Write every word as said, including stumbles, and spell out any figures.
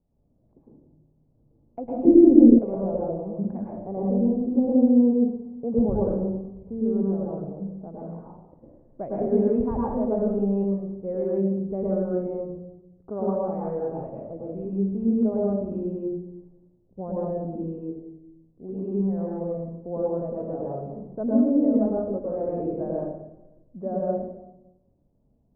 I think it's going to be a rebellion, okay. And I think it's going to be important to the rebellion somehow. Right, very cat seventeen, very divergent, girl on fire, that's it. Like, she, she's going to be one of the leading heroines for the rebellion. Something we know about the book already is that the